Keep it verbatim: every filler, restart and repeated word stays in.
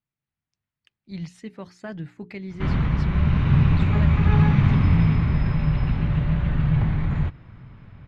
Il s'efforça de focaliser son discours sur la collectivité.